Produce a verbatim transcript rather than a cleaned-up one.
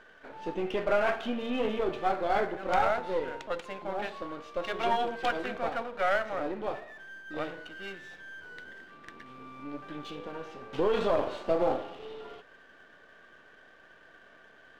Você tem que quebrar na quininha aí, ó, devagar, do prato, velho. Pode ser em qualquer... Nossa, mano, você tá quebrar o ovo pode ser em qualquer lugar, mano. Vai embora. Olha, o que que é isso? No pintinho tá nascendo. Dois ovos, tá bom.